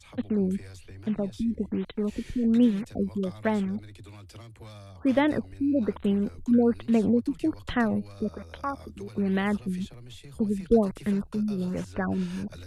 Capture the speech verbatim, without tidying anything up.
It means inviting individuals to join me as your friend. We then ascended between the most magnificent palace that could possibly be imagined. It was built in the ceiling of diamonds.